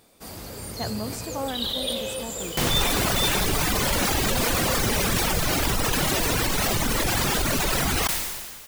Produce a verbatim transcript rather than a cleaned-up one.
that most of our important discoveries